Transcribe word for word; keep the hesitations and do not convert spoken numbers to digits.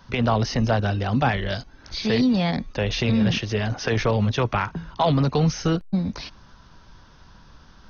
变到了现在的两百人，十一年，对，十一年的时间、嗯。所以说，我们就把澳门的公司，嗯。